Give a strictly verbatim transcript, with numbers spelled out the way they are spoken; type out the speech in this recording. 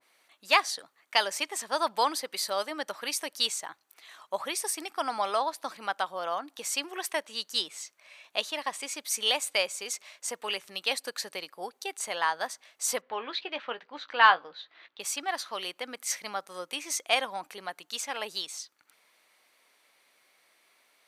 Γεια σου! Καλώς ήρθες σε αυτό το bonus επεισόδιο με τον Χρήστο Κίσα. Ο Χρήστος είναι οικονομολόγος των χρηματαγορών και σύμβουλος στρατηγικής. Έχει εργαστεί σε υψηλές θέσεις σε πολυεθνικές του εξωτερικού και της Ελλάδας σε πολλούς και διαφορετικούς κλάδους και σήμερα ασχολείται με τις χρηματοδοτήσεις έργων κλιματικής αλλαγής.